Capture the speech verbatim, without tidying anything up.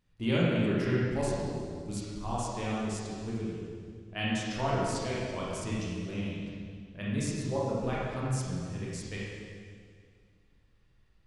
The only retreat possible was to pass down this declivity, and to try to escape by this edge of land, and this is what the Black Huntsman had expected.